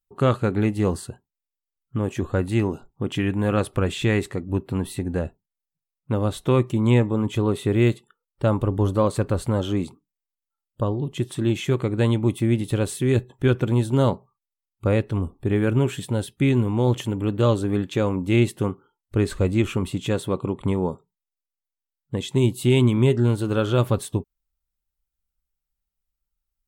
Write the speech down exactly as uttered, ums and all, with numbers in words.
руках огляделся. Ночь уходила, в очередной раз прощаясь, как будто навсегда. На востоке небо начало сереть, там пробуждалась ото сна жизнь. Получится ли еще когда-нибудь увидеть рассвет, Петр не знал. Поэтому, перевернувшись на спину, молча наблюдал за величавым действом, происходившим сейчас вокруг него. Ночные тени, медленно задрожав, отступали.